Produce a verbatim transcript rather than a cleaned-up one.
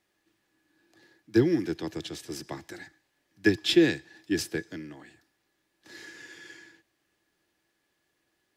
De unde toată această zbatere? De ce este în noi?